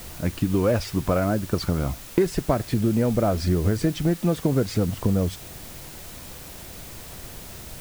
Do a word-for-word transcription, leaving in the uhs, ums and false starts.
aqui do oeste do Paraná e de Cascavel. Esse partido União Brasil, recentemente nós conversamos com o Nelson